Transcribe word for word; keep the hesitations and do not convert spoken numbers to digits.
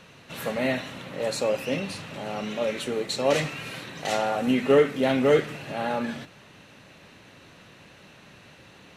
from our, our side of things. Um, I think it's really exciting. Uh, new group, young group. Um,